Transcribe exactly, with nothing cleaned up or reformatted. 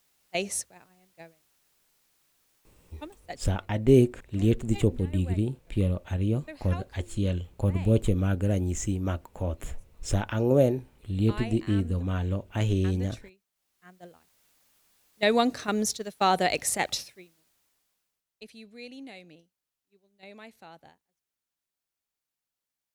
place where I am going. Sa adek liet dhi chopo digri piero ariyo kod achiel kod boche mag ranyisi mag koth. Sa ang'wen liet dhi idho malo ahinya. No one comes to the Father except through me. If you really know me, you will know my Father